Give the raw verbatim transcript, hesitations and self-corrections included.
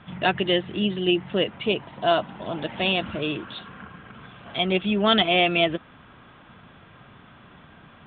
y'all could just easily put pics up on the fan page. And if you want to add me as a